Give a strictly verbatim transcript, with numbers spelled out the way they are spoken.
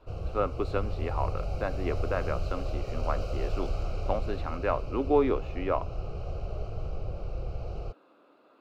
虽然不升息好了，但是也不代表升息循环结束。同时强调，如果有需要，